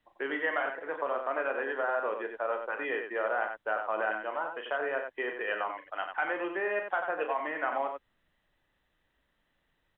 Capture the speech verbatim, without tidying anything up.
ببینید مرکز خراسان رضوی و رادیو سراسری زیارت در حال انجام است، به شرطی است که اعلام می‌کنم. همه روزه پس از اقامه نماز